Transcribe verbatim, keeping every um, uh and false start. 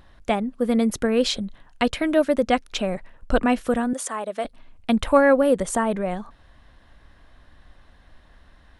Then, with an inspiration, I turned over the deck chair, put my foot on the side of it, and tore away the side rail.